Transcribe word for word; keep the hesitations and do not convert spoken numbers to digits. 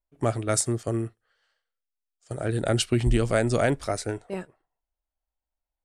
machen lassen von, von all den Ansprüchen, die auf einen so einprasseln. Ja.